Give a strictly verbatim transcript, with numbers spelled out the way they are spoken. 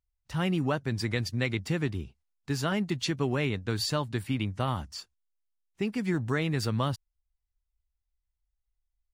Tiny weapons against negativity, designed to chip away at those self-defeating thoughts. Think of your brain as a muscle.